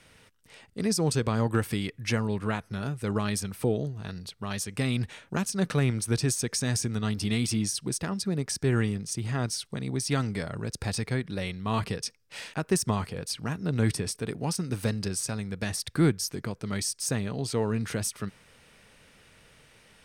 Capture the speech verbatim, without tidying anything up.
In his autobiography, Gerald Ratner, The Rise and Fall and Rise Again, Ratner claimed that his success in the nineteen eighties was down to an experience he had when he was younger at Petticoat Lane Market. At this market, Ratner noticed that it wasn't the vendors selling the best goods that got the most sales or interest from